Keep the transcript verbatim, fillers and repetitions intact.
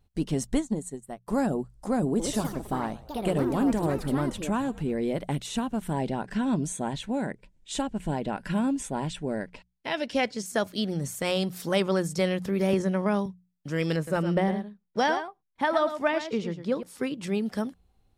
Because businesses that grow, grow with Shopify. Get a one dollar per month trial period at shopify.com slash work. Shopify.com slash work. Ever catch yourself eating the same flavorless dinner three days in a row? Dreaming of something better? Well, HelloFresh is your guilt-free dream come